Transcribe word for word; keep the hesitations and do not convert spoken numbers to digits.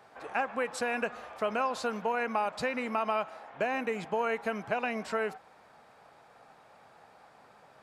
At wits' end from Elson Boy, Martini Mama, Bandy's Boy, Compelling Truth.